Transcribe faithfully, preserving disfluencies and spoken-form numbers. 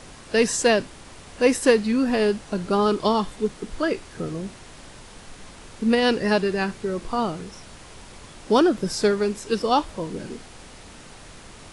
They said, they said you had uh, gone off with the plate, Colonel. The man added after a pause, one of the servants is off already.